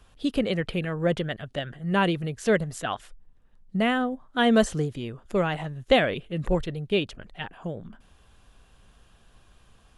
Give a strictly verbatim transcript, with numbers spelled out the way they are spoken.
He can entertain a regiment of them and not even exert himself. Now I must leave you, for I have a very important engagement at home."